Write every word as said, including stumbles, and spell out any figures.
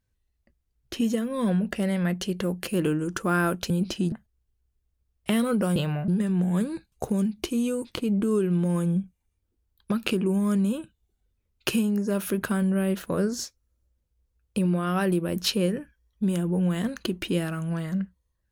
Tic angö mukene ma tïde okelo lutwa otinyo tic. En odonyo me mony kun tiyo ki dul mony ma kilwongo ni King's African Rifles I mwaka alip acel mia abongwen ki pyera angwen.